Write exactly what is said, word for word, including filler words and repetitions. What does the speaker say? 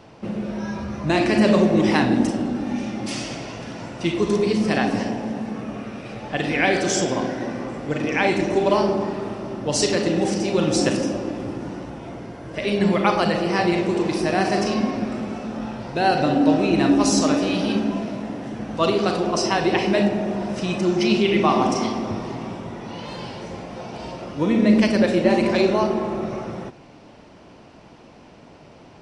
ما كتبه ابن حامد في كتبه الثلاثة، الرعاية الصغرى والرعاية الكبرى وصفة المفتي والمستفتي، فإنه عقد في هذه الكتب الثلاثة بابا طويلا فصل فيه طريقة أصحاب أحمد في توجيه عبارته. وممن كتب في ذلك أيضا